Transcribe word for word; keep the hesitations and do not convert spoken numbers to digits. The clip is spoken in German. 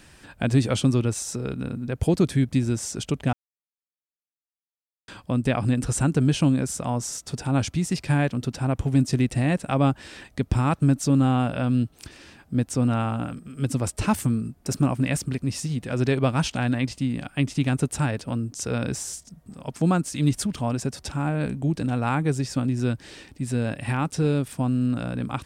natürlich auch schon so das, der Prototyp dieses Stuttgart und der auch eine interessante Mischung ist aus totaler Spießigkeit und totaler Provinzialität, aber gepaart mit so einer ähm, mit so einer, mit so was Toughem, das man auf den ersten Blick nicht sieht. Also der überrascht einen eigentlich die, eigentlich die ganze Zeit und äh, ist, obwohl man es ihm nicht zutraut, ist er total gut in der Lage, sich so an diese, diese Härte von äh, dem